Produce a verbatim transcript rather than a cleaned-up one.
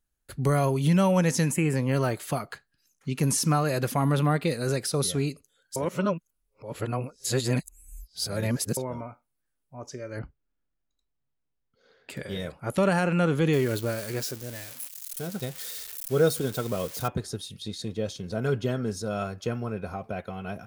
Bro, you know when it's in season, you're like, fuck. You can smell it at the farmer's market. It's like so yeah. sweet. All for no, all for no decision. So I name it this one all together. Okay. Yeah. I thought I had another video of yours, but I guess I didn't. That's okay. What else are we gonna talk about? Topics of suggestions. I know Jem is. Uh, Jem wanted to hop back on. I